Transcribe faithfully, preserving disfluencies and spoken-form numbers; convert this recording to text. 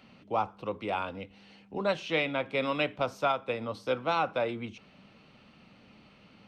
quattro piani. Una scena che non è passata inosservata ai vicini